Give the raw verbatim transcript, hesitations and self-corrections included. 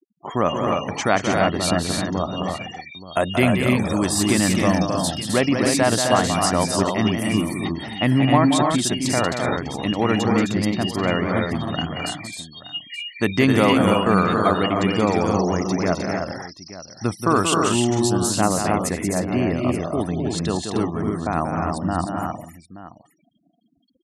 Crow, attracted by the scent of blood. A dingo who is skin and bones, ready to satisfy himself with any food, and who marks a piece of territory in order to make his temporary hunting grounds. The dingo and the bird are ready to go all the way together. The first drools and salivates at the idea of holding the still quivering fowl in his mouth.